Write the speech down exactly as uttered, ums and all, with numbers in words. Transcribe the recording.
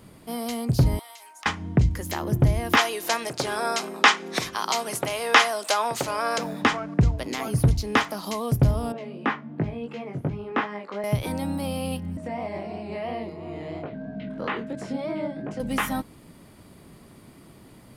Cause I was there for you from the jump. I always stay real, don't front. But now you switching up the whole story, making it seem like we're enemies, yeah, yeah. But we pretend to be something.